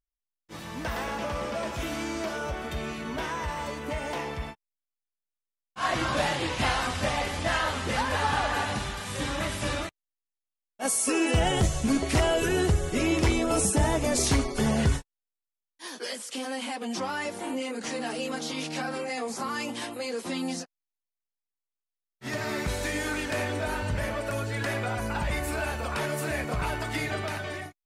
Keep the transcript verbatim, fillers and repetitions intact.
明日へ向かう意味を探して Let's get a heaven drive 眠くない街光るネオンサイン Middle fingers Yeah, do you remember 目を閉じればあいつらとあの連れとあの時の